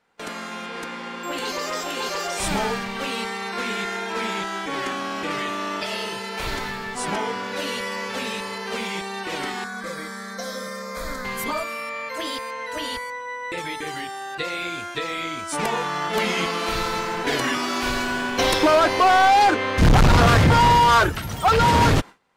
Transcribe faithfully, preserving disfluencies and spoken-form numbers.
Allah Akbar! Allah Akbar! Allah!